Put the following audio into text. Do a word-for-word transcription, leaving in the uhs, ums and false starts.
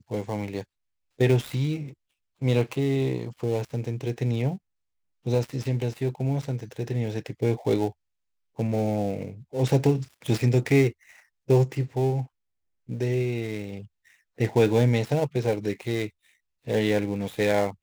o de familia. Pero sí, mira que fue bastante entretenido. O sea, es que siempre ha sido como bastante entretenido ese tipo de juego. Como, o sea, todo- yo siento que todo tipo de, de juego de mesa, a pesar de que hay algunos sea